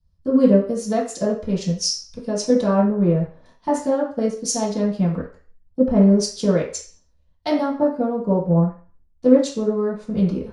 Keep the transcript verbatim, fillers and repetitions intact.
The widow is vexed out of patience because her daughter Maria has got a place beside young Hambrick, the penniless curate, and not by Colonel Goldmore, the rich widower from India.